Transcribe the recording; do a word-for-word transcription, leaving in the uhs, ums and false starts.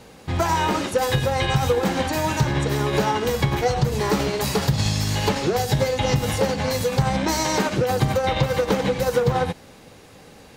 Valentine's Day, all the women doing uptown on him every night. Let's get it, they said he's a nightmare. Press the weather because it was